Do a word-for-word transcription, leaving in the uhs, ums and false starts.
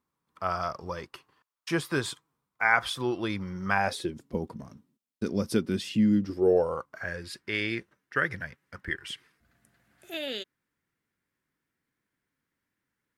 uh, like just this absolutely massive Pokemon that lets out this huge roar as a Dragonite appears. Hey.